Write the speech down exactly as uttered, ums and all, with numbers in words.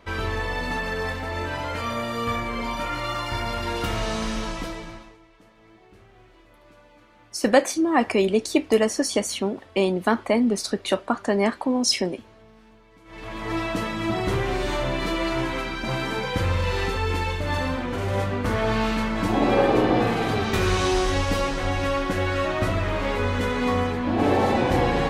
Ce bâtiment accueille l'équipe de l'association et une vingtaine de structures partenaires conventionnées.